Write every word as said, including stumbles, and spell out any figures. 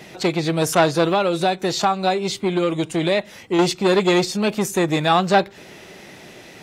Çekici mesajları var. Özellikle Şangay İşbirliği Örgütü ile ilişkileri geliştirmek istediğini, ancak